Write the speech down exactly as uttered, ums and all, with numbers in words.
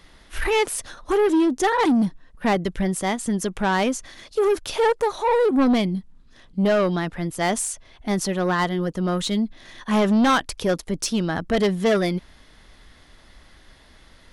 "Prince, what have you done?" cried the princess in surprise. "You have killed the holy woman." "No, my princess," answered Aladdin with emotion. "I have not killed Fatima, but a villain